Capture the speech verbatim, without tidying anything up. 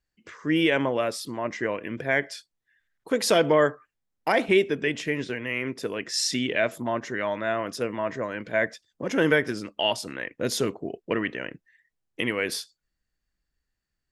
pre-M L S Montreal Impact. Quick sidebar. I hate that they changed their name to like C F Montreal now instead of Montreal Impact. Montreal Impact is an awesome name. That's so cool. What are we doing? Anyways,